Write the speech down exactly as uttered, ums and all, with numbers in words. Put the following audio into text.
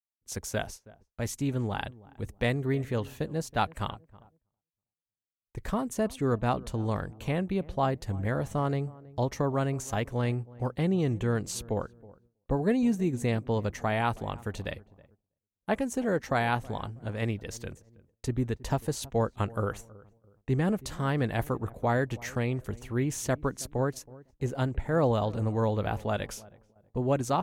Success by Stephen Ladd with Ben Greenfield Fitness dot com. The concepts you're about to learn can be applied to marathoning, ultra running, cycling, or any endurance sport, but we're going to use the example of a triathlon for today. I consider a triathlon of any distance to be the toughest sport on earth. The amount of time and effort required to train for three separate sports is unparalleled in the world of athletics. But what is